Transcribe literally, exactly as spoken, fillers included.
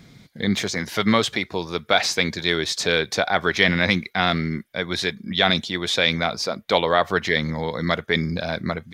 Interesting. For most people, the best thing to do is to to average in, and I think um, it was it Yannick you were saying that's that dollar averaging, or it might have been uh, it might have